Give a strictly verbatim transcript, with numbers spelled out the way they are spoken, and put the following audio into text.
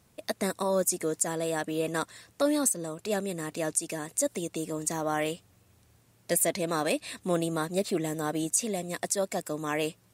အတန်အော်ကြီးကိုကြားလိုက်ရပြီးတဲ့နောက်သုံးယောက်စလုံးတယောက်မျက်နှာတယောက်ကြီးကကြက်သေးသေးကုန်ကြပါတယ်။တစ်ဆက်တည်းမှာပဲမွန်နီမှာမျက်ဖြူလန်းသွားပြီးခြေလက်များအကြောကတ်ကုန်ပါတယ်